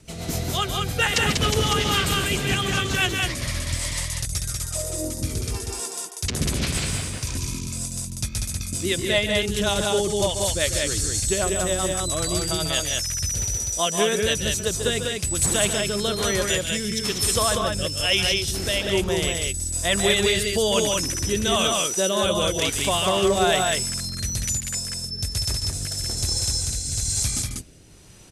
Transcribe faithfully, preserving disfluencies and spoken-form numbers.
The abandoned cardboard box factory, downtown, only hung out. I'd heard that Mister Big was taking delivery of a huge consignment of Asian Spangle mags. And where there's porn, you know that I won't be far away.